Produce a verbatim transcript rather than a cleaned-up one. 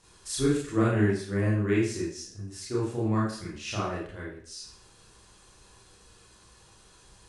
Swift runners ran races, and the skillful marksmen shot at targets.